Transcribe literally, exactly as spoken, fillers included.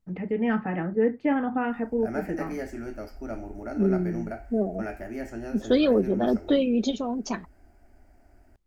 他就那样发展，我觉得这样的话还不如不知道。嗯，对，所以我觉得对于这种假